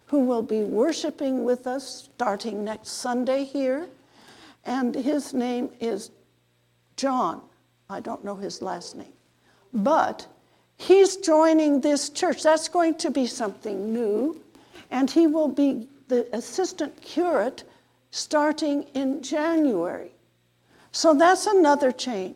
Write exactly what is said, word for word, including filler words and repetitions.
who will be worshiping with us starting next Sunday here. And his name is John. I don't know his last name. But he's joining this church. That's going to be something new. And he will be the assistant curate starting in January. So that's another change.